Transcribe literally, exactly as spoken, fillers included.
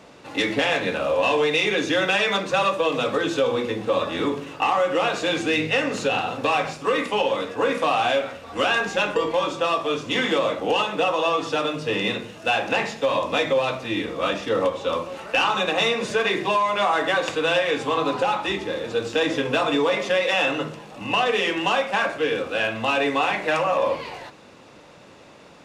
You can, you know. All we need is your name and telephone number so we can call you. Our address is the InSound, Box three four three five, Grand Central Post Office, New York, one zero zero one seven. That next call may go out to you. I sure hope so. Down in Haines City, Florida, our guest today is one of the top D Js at station W H A N, Mighty Mike Hatfield. And Mighty Mike, hello.